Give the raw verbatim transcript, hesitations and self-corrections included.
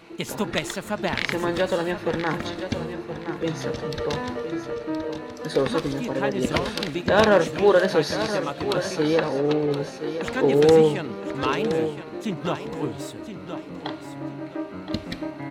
Che sto pezzo fa bene. Si è mangiato la mia fornace. Pensate un po'. Adesso lo so che mi pare di Terror pure, adesso si sera. Oh, ich kann dir versichern, meine sind noch größer.